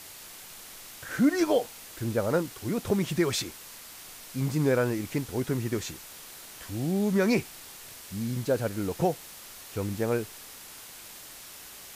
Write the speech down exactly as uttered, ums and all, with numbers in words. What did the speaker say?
그리고 등장하는 도요토미 히데요시, 임진왜란을 일으킨 도요토미 히데요시 두 명이 이인자 자리를 놓고 경쟁을